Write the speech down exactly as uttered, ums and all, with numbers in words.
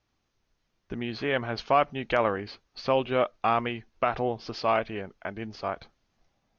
The museum has five new galleries: Soldier, Army, Battle, Society and Insight.